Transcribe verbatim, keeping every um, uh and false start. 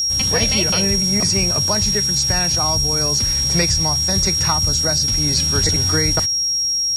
Thank you. I'm going to be using a bunch of different Spanish olive oils to make some authentic tapas recipes for some great